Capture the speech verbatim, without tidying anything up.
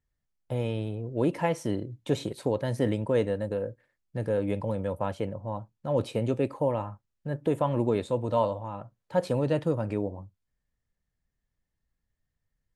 诶，我一开始就写错，但是临柜的那个那个员工也没有发现的话，那我钱就被扣啦。那对方如果也收不到的话，他钱会再退还给我吗？